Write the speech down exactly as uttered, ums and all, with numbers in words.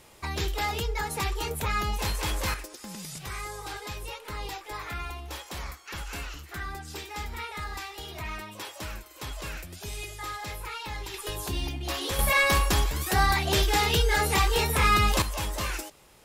一个运动小天才，看我们健康又可爱，好吃的快到碗里来，吃饱了才有力气去比赛，做一个运动小天才。